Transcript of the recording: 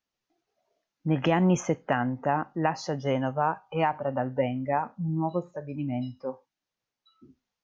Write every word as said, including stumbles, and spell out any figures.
Negli anni settanta lascia Genova e apre ad Albenga un nuovo stabilimento.